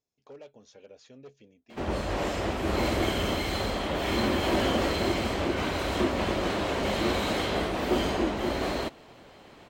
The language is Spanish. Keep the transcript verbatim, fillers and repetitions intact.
Significó la consagración definitiva de la